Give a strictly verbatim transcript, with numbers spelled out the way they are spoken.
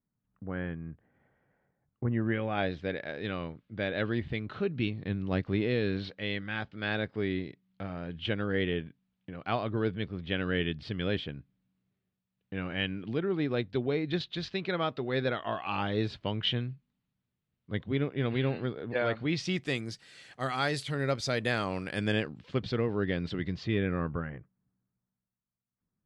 when when you realize that uh, you know that everything could be and likely is a mathematically uh, generated, you know, algorithmically generated simulation. You know, and literally, like the way, just just thinking about the way that our eyes function, like we don't, you know, we don't really, yeah. like we see things, our eyes turn it upside down, and then it flips it over again, so we can see it in our brain.